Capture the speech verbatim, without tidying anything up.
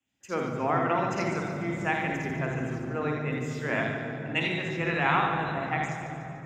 to absorb. It only takes a few seconds because it's a really thin strip. And then you just get it out, and the hex